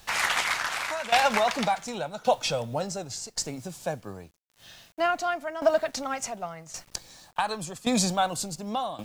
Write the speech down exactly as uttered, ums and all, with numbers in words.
Hi there and welcome back to the eleven o'clock show on Wednesday the sixteenth of February. Now time for another look at tonight's headlines. Adams refuses Mandelson's demand